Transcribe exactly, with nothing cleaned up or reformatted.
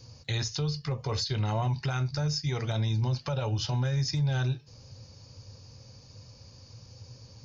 Estos proporcionaban plantas y organismos para uso medicinal.